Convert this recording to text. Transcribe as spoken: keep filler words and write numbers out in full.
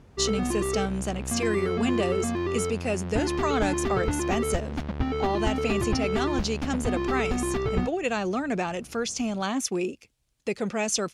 systems and exterior windows is because those products are expensive. All that fancy technology comes at a price, and boy did I learn about it firsthand last week. The compressor